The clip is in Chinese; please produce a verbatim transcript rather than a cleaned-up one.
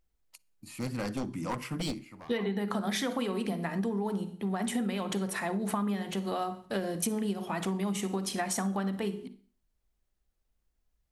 学起来就比较吃力，是吧？对对对，可能是会有一点难度。如果你完全没有这个财务方面的这个呃经历的话，就是没有学过其他相关的背